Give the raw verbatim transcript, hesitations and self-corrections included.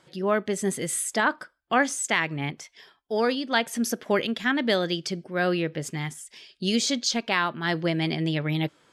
your business is stuck or stagnant, or you'd like some support and accountability to grow your business, you should check out my Women in the Arena.